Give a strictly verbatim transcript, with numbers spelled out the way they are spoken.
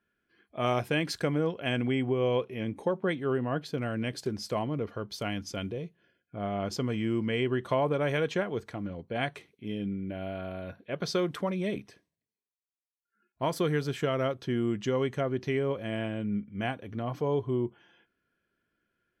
Uh, thanks, Camille, and we will incorporate your remarks in our next installment of Herp Science Sunday. Uh, some of you may recall that I had a chat with Camille back in uh, episode twenty-eight. Also, here's a shout out to Joey Cavitillo and Matt Agnolfo, who